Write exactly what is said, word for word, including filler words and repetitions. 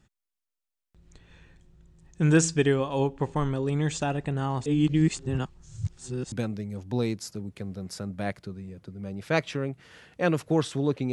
In this video, I will perform a linear static analysis bending of blades that we can then send back to the uh, to the manufacturing, and of course we're looking